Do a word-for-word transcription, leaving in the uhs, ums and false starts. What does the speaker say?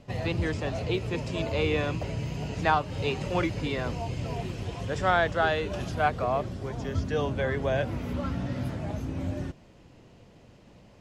Been here since eight fifteen A M It's now eight twenty P M They're trying to dry the track off, which is still very wet.